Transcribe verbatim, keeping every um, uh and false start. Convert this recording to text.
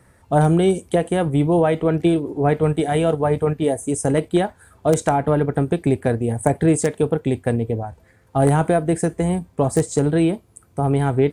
और हमने क्या किया, Vivo Y twenty, Y twenty I और वाई ट्वेंटी एस ये सेलेक्ट किया और स्टार्ट वाले बटन पे क्लिक कर दिया फैक्ट्री रीसेट के ऊपर क्लिक करने के बाद। और यहाँ पे आप देख सकते हैं प्रोसेस चल रही है, तो हम यहाँ वेट